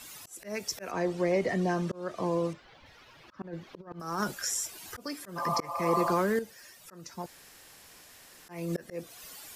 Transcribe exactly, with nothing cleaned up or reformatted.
suspect that I read a number of kind of remarks, probably from a decade ago, from Tom saying that there